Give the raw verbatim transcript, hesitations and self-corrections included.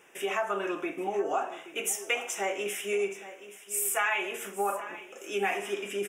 If you have a little bit more, it's better if you save what, you know, if you, if you